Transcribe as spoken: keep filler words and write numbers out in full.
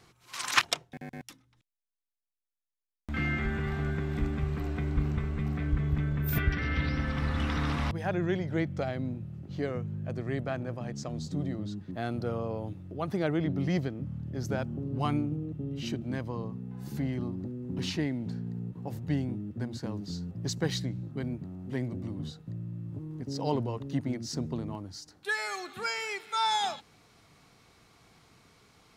We had a really great time here at the Ray-Ban Never Heights Sound Studios. And uh, one thing I really believe in is that one should never feel ashamed of being themselves, especially when playing the blues. It's all about keeping it simple and honest. Two, three, four!